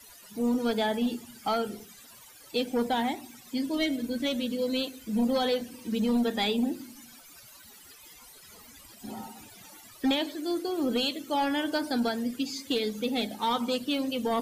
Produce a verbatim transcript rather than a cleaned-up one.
पूर्ण वजारी, और एक होता है जिसको मैं दूसरे वीडियो में जूडो वाले वीडियो में बताई हूँ। नेक्स्ट दोस्तों, रेड कॉर्नर का संबंध किस खेल से है? तो आप देखे होंगे